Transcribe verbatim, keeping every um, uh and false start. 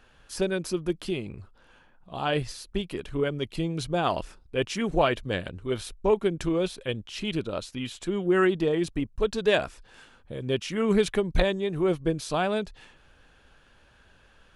sentence of the king. I speak it, who am the king's mouth, that you, white man, who have spoken to us and cheated us these two weary days, be put to death, and that you, his companion, who have been silent,